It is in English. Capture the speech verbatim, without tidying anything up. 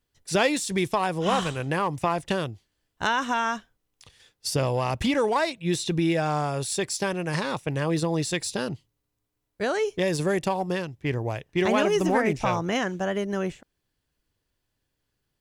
Because I used to be five eleven and now I'm five ten. Uh-huh. So uh, Peter White used to be uh, six ten and a half, and now he's only six ten. Really? Yeah, he's a very tall man, Peter White. Peter I White know of he's the a very tall show. man, but I didn't know he.